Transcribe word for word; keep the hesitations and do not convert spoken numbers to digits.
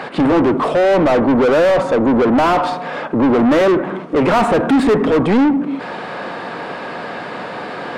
qui vont de Chrome à Google Earth, à Google Maps, à Google Mail. Et grâce à tous ces produits,